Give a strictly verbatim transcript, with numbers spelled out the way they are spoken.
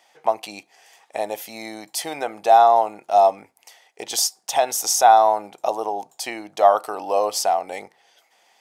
monkey, and if you tune them down, um, it just tends to sound a little too dark or low sounding.